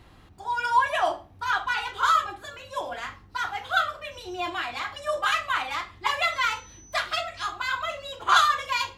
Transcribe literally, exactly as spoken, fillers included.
กูรู้อยู่ต่อไปพ่อมันจะไม่อยู่แล้วต่อไปพ่อมันก็ไม่มีเมียใหม่แล้วก็อยู่บ้านใหม่แล้วแล้วยังไงจะให้มันออกมาไม่มีพ่อหรือไง